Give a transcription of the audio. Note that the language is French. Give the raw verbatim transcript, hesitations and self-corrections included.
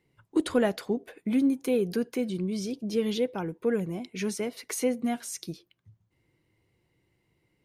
Outre la troupe, l'unité est dotée d'une musique dirigée par le Polonais Józef Kwasniewski.